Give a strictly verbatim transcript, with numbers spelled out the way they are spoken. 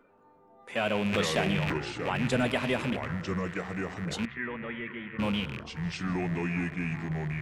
폐하러 온 것이 아니오 완전하게 하려 하며 진실로 너희에게 이르노니 진실로 너희에게 이르노니